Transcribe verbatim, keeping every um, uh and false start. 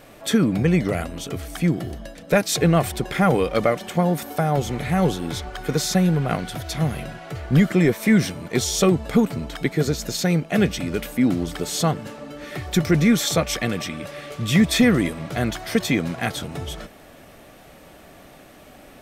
Two milligrams of fuel. That's enough to power about twelve thousand houses for the same amount of time. Nuclear fusion is so potent because it's the same energy that fuels the sun. To produce such energy, deuterium and tritium atoms